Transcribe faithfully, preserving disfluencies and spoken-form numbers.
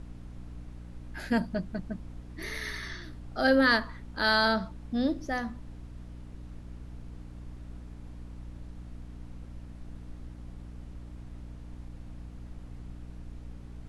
Ôi mà à, hử, sao?